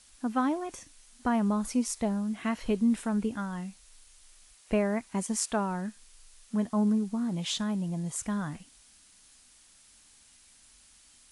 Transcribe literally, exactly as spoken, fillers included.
A violet by a mossy stone, half hidden from the eye, fair as a star when only one is shining in the sky.